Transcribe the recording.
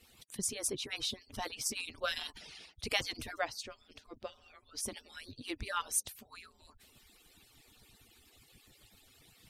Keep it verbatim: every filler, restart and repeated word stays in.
foresee a situation fairly soon where to get into a restaurant or a bar or cinema, you'd be asked for your